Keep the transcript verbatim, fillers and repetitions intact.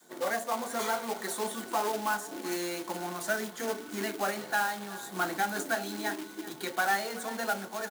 Ahora vamos a hablar lo que son sus palomas, que como nos ha dicho, tiene cuarenta años manejando esta línea y que para él son de las mejores